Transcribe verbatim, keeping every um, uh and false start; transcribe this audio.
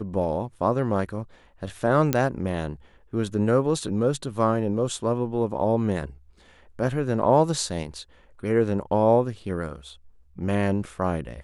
the ball, Father Michael had found that man who is the noblest and most divine and most lovable of all men, better than all the saints, greater than all the heroes, Man Friday.